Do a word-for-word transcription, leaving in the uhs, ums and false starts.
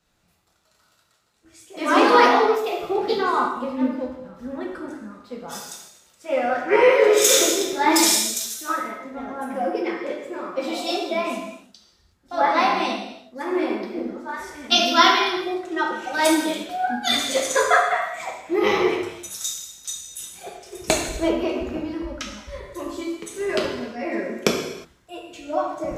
Why do I always get coconut? Give me coconut. I don't like coconut too bad. See, like, it's lemon. It's not it. It's not lemon. Coconut. It's not. It's the same thing. Oh, lemon. Lemon. It's lemon and coconut blended. Wait, give, give me the coconut. Oh, she's threw it over there. It dropped it.